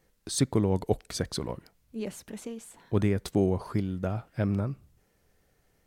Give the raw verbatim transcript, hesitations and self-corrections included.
psykolog och sexolog. Yes, precis. Och det är två skilda ämnen?